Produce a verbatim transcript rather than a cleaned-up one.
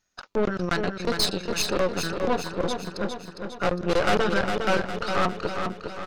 Ohne meine plötzlich verstorbenen Urgroßmutter haben wir alle einen alten Kram gehabt.